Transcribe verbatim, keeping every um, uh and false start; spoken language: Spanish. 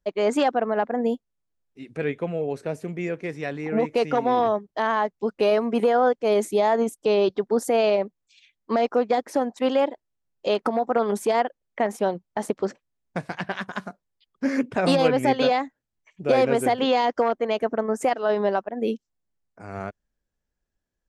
de qué decía, pero me lo aprendí. Y, pero ¿y cómo buscaste un video que decía lyrics Busqué y... como, ah, busqué un video que decía, que yo puse Michael Jackson Thriller, eh, cómo pronunciar canción, así puse. Y Tan ahí me bonita, salía, y toda ahí me inocente. salía cómo tenía que pronunciarlo y me lo aprendí. Ah,